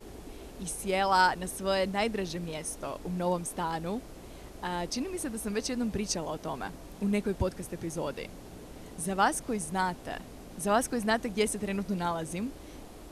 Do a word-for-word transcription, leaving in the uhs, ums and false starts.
i sjela na svoje najdraže mjesto u novom stanu. Čini mi se da sam već jednom pričala o tome u nekoj podcast epizodi. Za vas koji znate, za vas koji znate gdje se trenutno nalazim,